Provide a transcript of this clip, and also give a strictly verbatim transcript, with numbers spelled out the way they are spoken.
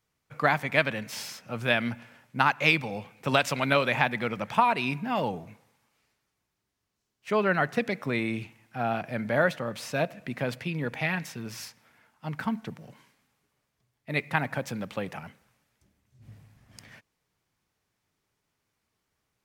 graphic evidence of them not able to let someone know they had to go to the potty. No. Children are typically uh, embarrassed or upset because peeing your pants is uncomfortable. And it kind of cuts into playtime.